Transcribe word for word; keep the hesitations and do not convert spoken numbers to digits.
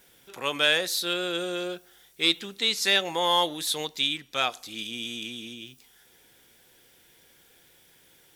Promesses et tous tes serments, où sont-ils partis ?